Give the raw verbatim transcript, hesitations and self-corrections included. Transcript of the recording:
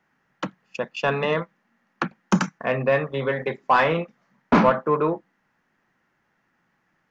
section name, and then we will define what to do.